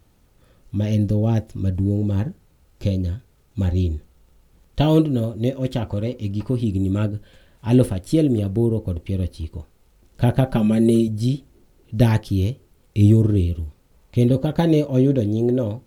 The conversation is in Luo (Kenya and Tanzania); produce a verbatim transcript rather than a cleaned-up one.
ma en dho wath maduong' mar Kenya Marine. Taond no ne ochakore e giko higni mag aluf achiel mia aboro kod piero ochiko kaka kama ne ji dakie e yor reru, kendo kaka ne oyudo nying no